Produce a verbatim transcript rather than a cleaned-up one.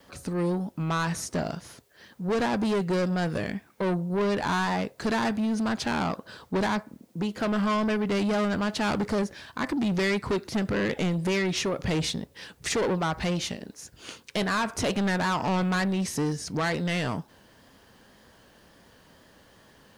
through my stuff. Would I be a good mother? Or would I, could I abuse my child? Would I be coming home every day yelling at my child? Because I can be very quick tempered and very short patient, short with my patience. And I've taken that out on my nieces right now.